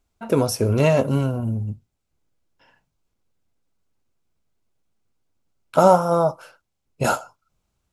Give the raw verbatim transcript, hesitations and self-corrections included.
ってますよね。うん。ああ、いや。